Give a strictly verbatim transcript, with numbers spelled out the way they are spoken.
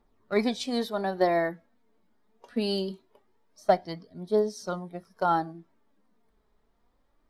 or you can choose one of their pre-selected images. So I'm going to click on